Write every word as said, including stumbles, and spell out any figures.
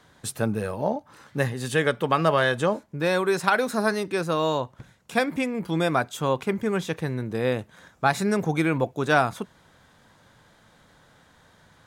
텐데요. 네, 이제 저희가 또 만나봐야죠. 네, 우리 사육사사님께서 캠핑 붐에 맞춰 캠핑을 시작했는데 맛있는 고기를 먹고자 소...